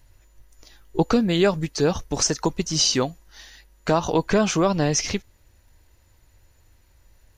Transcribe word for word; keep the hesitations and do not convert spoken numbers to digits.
Aucun meilleur buteur pour cette compétition, car aucun joueur n'a inscrit